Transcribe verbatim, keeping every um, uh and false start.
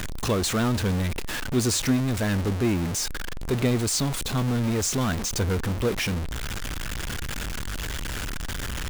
Close round her neck was a string of amber beads that gave a soft, harmonious light to her complexion.